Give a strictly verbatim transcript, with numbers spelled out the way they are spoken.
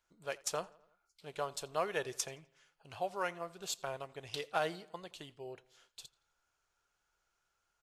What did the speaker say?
vector. I'm going to go into node editing, and hovering over the span, I'm going to hit A on the keyboard to